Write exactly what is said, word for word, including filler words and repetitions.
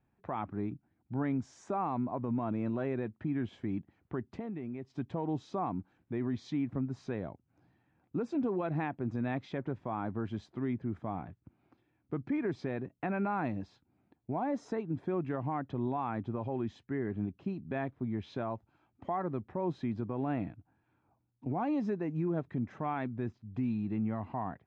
property, bring some of the money and lay it at Peter's feet, pretending it's the total sum they received from the sale. Listen to what happens in Acts chapter five, verses three through five. But Peter said, Ananias, why has Satan filled your heart to lie to the Holy Spirit and to keep back for yourself part of the proceeds of the land? Why is it that you have contrived this deed in your heart?